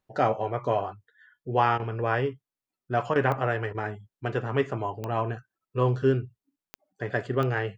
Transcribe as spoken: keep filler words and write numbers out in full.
เก่าออกมาก่อน วางมันไว้ แล้วค่อยรับอะไรใหม่ ๆ มันจะทำให้สมองของเราเนี่ยโล่งขึ้น แต่ แต่คิดว่าไง?